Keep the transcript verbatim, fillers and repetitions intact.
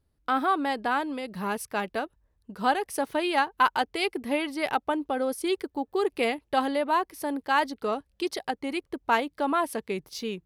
अहाँ मैदानमे घास काटब, घरक सफैया आ एतेक धरि जे अपन पड़ोसीक कुकुरकेँ टहलयबाक सन काज कऽ किछु अतिरिक्त पाइ कमा सकैत छी।